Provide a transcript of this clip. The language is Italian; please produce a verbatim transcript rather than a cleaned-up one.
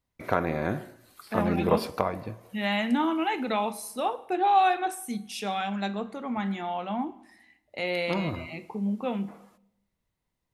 Che cane è? È Cane un di grossa lagotto, taglia. eh, no, non è grosso, però è massiccio, è un lagotto romagnolo Ah, e comunque un